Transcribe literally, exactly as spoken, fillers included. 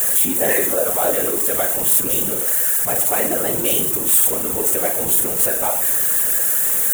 Se você vai trabalhando, você vai construindo, mas faz elementos quando você vai construir um setup.